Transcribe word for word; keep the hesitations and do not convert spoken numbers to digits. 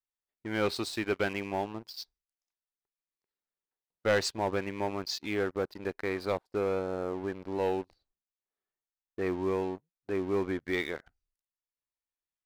You may also see the bending moments. Very small bending moments here, but in the case of the wind load, they will they will be bigger.